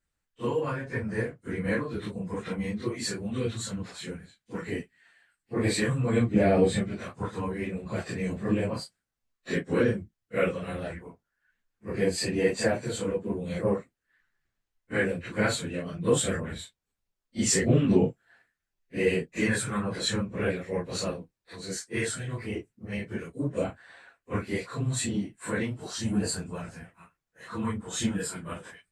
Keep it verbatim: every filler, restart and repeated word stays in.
Todo va a depender, primero, de tu comportamiento y segundo, de tus anotaciones. ¿Por qué? Porque si eres un buen empleado, siempre te has portado bien y nunca has tenido problemas, te pueden perdonar algo. Porque sería echarte solo por un error. Pero en tu caso llevan dos errores. Y segundo, eh, tienes una anotación por el error pasado. Entonces eso es lo que me preocupa, porque es como si fuera imposible salvarte, hermano. Es como imposible salvarte.